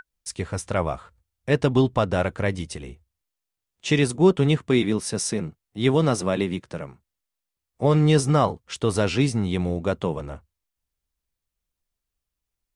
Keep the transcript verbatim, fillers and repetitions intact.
Маршалловских островах. Это был подарок родителей. Через год у них появился сын, его назвали Виктором. Он не знал, что за жизнь ему уготована.